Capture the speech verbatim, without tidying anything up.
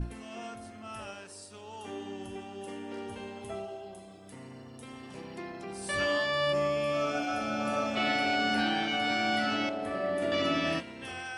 floods my soul.